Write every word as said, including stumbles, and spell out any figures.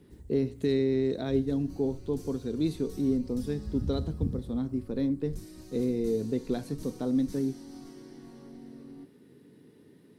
este, hay ya un costo por servicio, y entonces tú tratas con personas diferentes, eh, de clases totalmente diferentes.